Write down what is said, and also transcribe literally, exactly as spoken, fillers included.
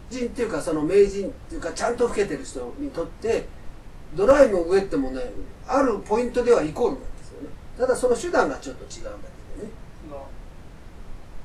人っていうかその名人っていうかちゃんと老けてる人にとってドライの上ってもねあるポイントではイコールなんですよね。ただその手段がちょっと違うんだけどね。